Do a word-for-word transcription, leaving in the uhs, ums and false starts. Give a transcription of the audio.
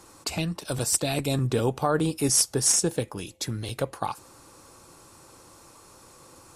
Intent of a stag and doe party is specifically to make a profit.